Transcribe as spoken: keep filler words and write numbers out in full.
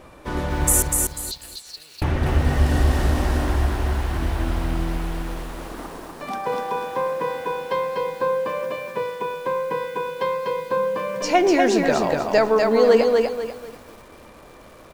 Ten years ago, there were really